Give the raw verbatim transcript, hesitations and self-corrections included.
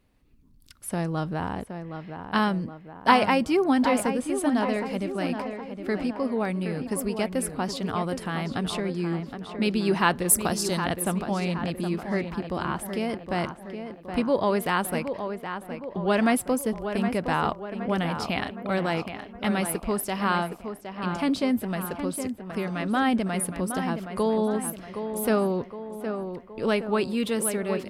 So I love that. So I love that. Um, I love that. I, I do wonder, I, so this is another kind of like, for people who are new, because we get this question all the time. I'm sure you, maybe you had this question at some point, maybe you've heard people ask it, but people always ask like, what am I supposed to think about when I chant? Or like, am I supposed to have intentions? Am I supposed to clear my mind? Am I supposed to have goals? So So like what you just sort of